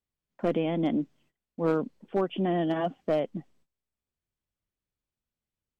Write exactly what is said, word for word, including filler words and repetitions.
put in, and we're fortunate enough that